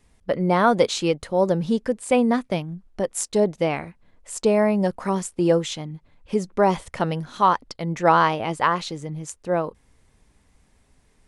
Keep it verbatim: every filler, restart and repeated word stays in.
But now that she had told him, he could say nothing, but stood there, staring across the ocean, his breath coming hot and dry as ashes in his throat.